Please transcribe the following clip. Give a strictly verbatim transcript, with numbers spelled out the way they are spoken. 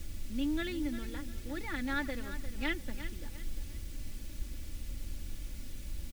നിങ്ങളിൽ നിന്നുള്ള ഒരു അനാദരവും ഞാൻ സഹിക്കില്ല.